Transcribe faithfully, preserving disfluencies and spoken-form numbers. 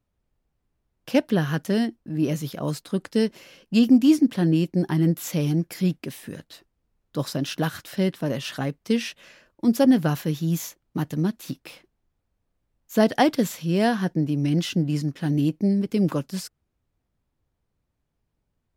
Kepler hatte, wie er sich ausdrückte, gegen diesen Planeten einen zähen Krieg geführt. Doch sein Schlachtfeld war der Schreibtisch und seine Waffe hieß Mathematik. Seit alters her hatten die Menschen diesen Planeten mit dem Gott des